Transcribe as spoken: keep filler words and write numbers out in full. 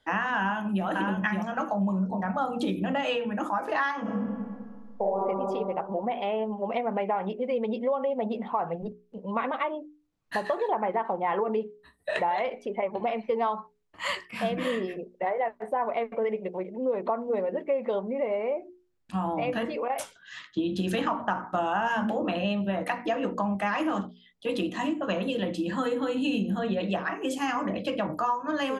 À, nhỡ thì đừng ăn, nó còn mừng, nó còn cảm ơn chị nó đó em, mà nó khỏi phải ăn. Ồ, thế thì chị phải gặp bố mẹ em. Bố mẹ em là mày giỏi nhịn cái gì, mày nhịn luôn đi, mày nhịn hỏi, mày nhịn mãi mãi đi. Và tốt nhất là mày ra khỏi nhà luôn đi. Đấy, chị thấy bố mẹ em siêng không? Em thì đấy là sao mà em có thể địch được với những người con người mà rất ghê gớm như thế. Ồ, em thế chịu đấy. Chị chị phải học tập uh, bố mẹ em về cách giáo dục con cái thôi. Chứ chị thấy có vẻ như là chị hơi hơi hiền, hơi dễ dãi hay sao để cho chồng con nó leo